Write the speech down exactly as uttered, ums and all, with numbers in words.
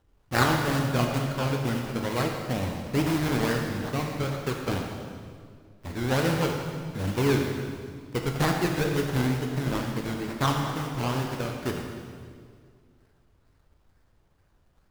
Now and then Duncan caught a glimpse of a light form speeding away from some such pursuit. It was rather hope than blue, but the captive that returned to conduct it as he found some polished up good.